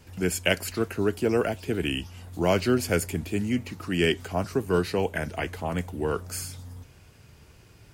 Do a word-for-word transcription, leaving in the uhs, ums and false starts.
this extracurricular activity, Rogers has continued to create controversial and iconic works.